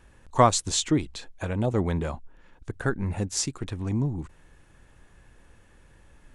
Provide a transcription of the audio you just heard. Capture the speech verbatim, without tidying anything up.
Across the street, at another window, the curtain had secretively moved.